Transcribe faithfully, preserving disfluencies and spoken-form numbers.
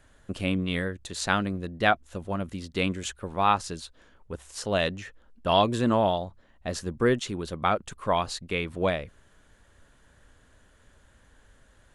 and came near to sounding the depth of one of these dangerous crevasses with sledge, dogs and all, as the bridge he was about to cross gave way.